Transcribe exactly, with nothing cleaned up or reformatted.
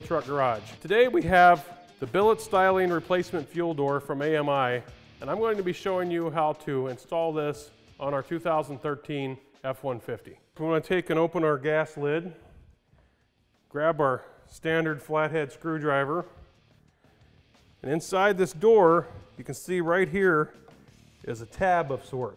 Truck Garage. Today we have the billet styling replacement fuel door from A M I, and I'm going to be showing you how to install this on our two thousand thirteen F one fifty. We want to take and open our gas lid, grab our standard flathead screwdriver, and inside this door you can see right here is a tab of sorts.